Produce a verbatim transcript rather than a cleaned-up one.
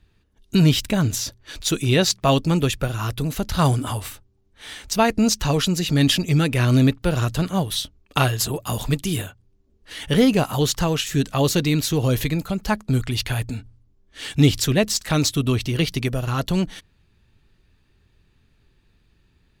Nicht ganz. Zuerst baut man durch Beratung Vertrauen auf. Zweitens tauschen sich Menschen immer gerne mit Beratern aus. Also auch mit dir. Reger Austausch führt außerdem zu häufigen Kontaktmöglichkeiten. Nicht zuletzt kannst du durch die richtige Beratung